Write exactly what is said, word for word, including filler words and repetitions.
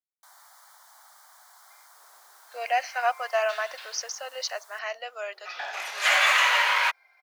دولت فقط با درآمد دو سه سالش از محل واردات خودرو